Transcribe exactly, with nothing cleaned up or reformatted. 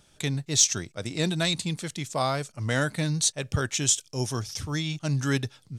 history. By the end of nineteen fifty-five, Americans had purchased over three hundred